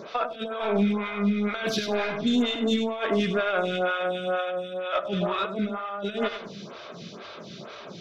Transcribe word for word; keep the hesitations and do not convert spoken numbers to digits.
لهم مشوا فيه وإذا أظلمنا عليه